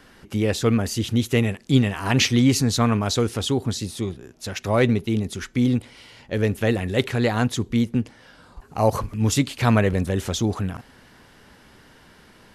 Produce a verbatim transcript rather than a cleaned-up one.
Die soll man sich nicht ihnen, ihnen anschließen, sondern man soll versuchen, sie zu zerstreuen, mit ihnen zu spielen, eventuell ein Leckerli anzubieten. Auch Musik kann man eventuell versuchen.